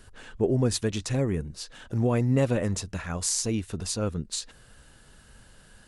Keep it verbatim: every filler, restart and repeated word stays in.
were almost vegetarians, and wine never entered the house save for the servants.